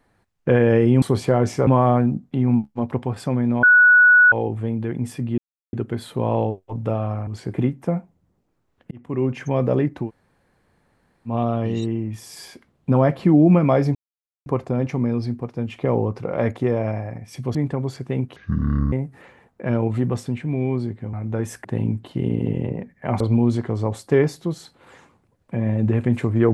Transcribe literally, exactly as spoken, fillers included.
é, em um sociais uma, em uma proporção menor, vendo em seguida o pessoal da escrita e por último a da leitura. Mas não é que uma é mais importante ou menos importante que a outra, é que é, se você então você tem que é, ouvir bastante música, da tem que as músicas aos textos, é, de repente ouvir